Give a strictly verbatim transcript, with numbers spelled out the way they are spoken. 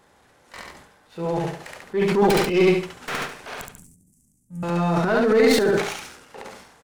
So, pretty cool. Eh? Uh, another racer.